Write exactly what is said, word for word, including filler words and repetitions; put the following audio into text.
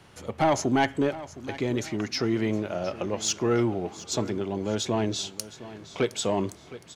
A powerful magnet, again if you're retrieving uh, a lost screw or something along those lines, clips on.